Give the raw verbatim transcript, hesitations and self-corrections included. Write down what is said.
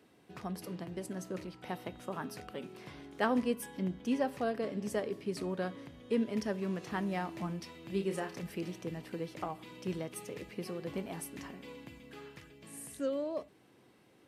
kommst, um dein Business wirklich perfekt voranzubringen. Darum geht es in dieser Folge, in dieser Episode, im Interview mit Tanja und wie gesagt, empfehle ich dir natürlich auch die letzte Episode, den ersten Teil. So,